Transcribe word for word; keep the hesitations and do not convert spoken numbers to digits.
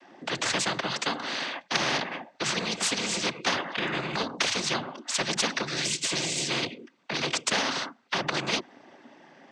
de très important. Euh, vous n'utilisez pas le mot client, ça veut dire que vous utilisez lecteur, abonné.